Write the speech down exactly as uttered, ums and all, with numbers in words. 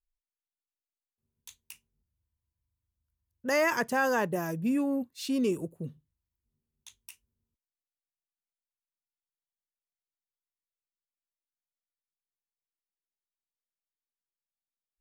Ɗaya a tara da biyu shi ne uku.